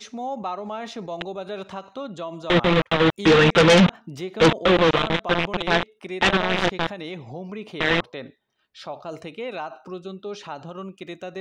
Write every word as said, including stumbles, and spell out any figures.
গ্রীষ্ম বারো মাস বঙ্গবাজারে থাকতো জমজমাট। যে কোনো অনুষ্ঠান পার্বণে ক্রেতারা সেখানে হুমড়ি খেয়ে পড়তেন। সকাল থেকে রাত পর্যন্ত সাধারণ ক্রেতাদের